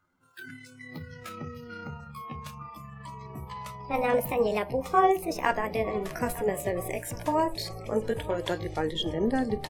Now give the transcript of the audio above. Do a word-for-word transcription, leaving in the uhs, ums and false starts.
Mein Name ist Daniela Buchholz, ich arbeite im Customer Service Export und betreue dort die baltischen Länder,